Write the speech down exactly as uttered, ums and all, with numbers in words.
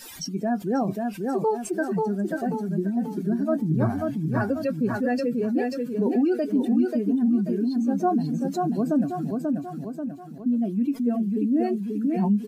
하시기도 하고요. 수거업체가 가져가서 가져가기도 하거든요. 가급적 배출하실 때는 뭐 우유 같은 우유 같은 향료들을 씻어서 말려서 먹어서 넣고 먹어서 넣고 먹어서 넣고 이나 유리병 등은 병